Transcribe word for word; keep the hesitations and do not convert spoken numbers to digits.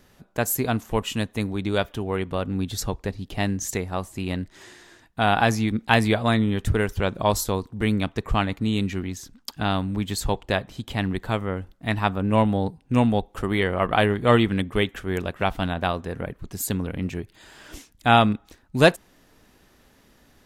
That's the unfortunate thing we do have to worry about, and we just hope that he can stay healthy. And uh, as you as you outlined in your Twitter thread, also bringing up the chronic knee injuries, um, we just hope that he can recover and have a normal normal career, or or even a great career like Rafa Nadal did, right, with a similar injury. Um, let's